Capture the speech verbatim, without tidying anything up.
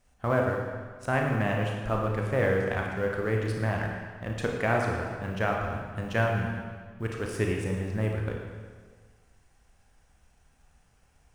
However, Simon managed public affairs after a courageous manner, and took Gazara and Joppa and Jamnia, which were cities in his neighborhood.